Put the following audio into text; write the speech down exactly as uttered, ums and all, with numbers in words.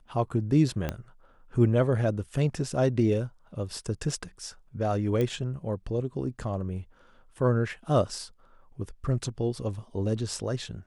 How could these men, who never had the faintest idea of statistics, valuation, or political economy, furnish us with principles of legislation?